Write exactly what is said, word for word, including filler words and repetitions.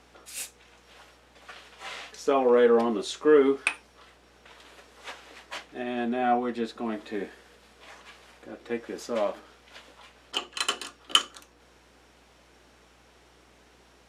accelerator on the screw, and now we're just going to gotta take this off.